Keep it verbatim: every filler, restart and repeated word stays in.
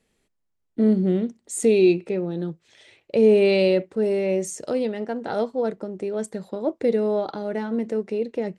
Ujú, sí, qué bueno. Eh, pues, oye, me ha encantado jugar contigo a este juego, pero ahora me tengo que ir, que